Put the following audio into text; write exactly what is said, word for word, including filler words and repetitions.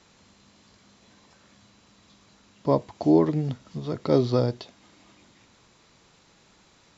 попкорн заказать